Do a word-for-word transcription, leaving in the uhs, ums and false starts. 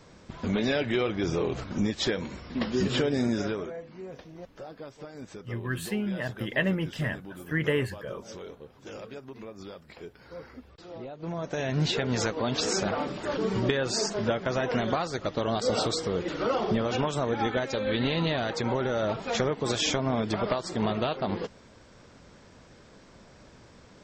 Меня Георгий зовут. Ничем. Ничего они не сделали. You were seen at the enemy camp three days ago. Я думаю, это ничем не закончится. Без доказательной базы, которая у нас отсутствует, невозможно выдвигать обвинения, а тем более человеку, защищенному депутатским мандатом.